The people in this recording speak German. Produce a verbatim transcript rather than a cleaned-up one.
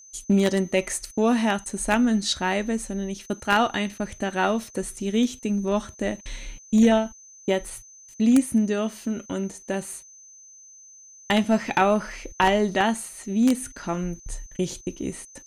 mir den Text vorher zusammenschreibe, sondern ich vertraue einfach darauf, dass die richtigen Worte hier jetzt fließen dürfen und dass einfach auch all das, wie es kommt, richtig ist.